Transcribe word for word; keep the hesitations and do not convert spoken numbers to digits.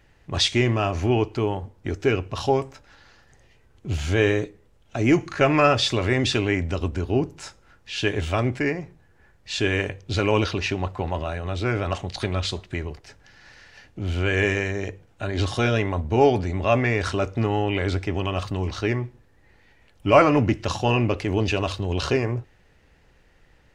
משקיעים אהבו אותו יותר פחות, והיו כמה שלבים של הידרדרות שהבנתי שזה לא הולך לשום מקום הרעיון הזה, ואנחנו צריכים לעשות פיבוט. ואני זוכר עם הבורד, עם רמי, החלטנו לאיזה כיוון אנחנו הולכים. לא היה לנו ביטחון בכיוון שאנחנו הולכים,